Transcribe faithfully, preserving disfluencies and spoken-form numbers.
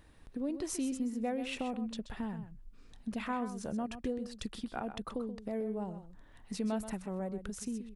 The winter season is very short in Japan, and the houses are not built to keep out the cold very well, as you must have already perceived.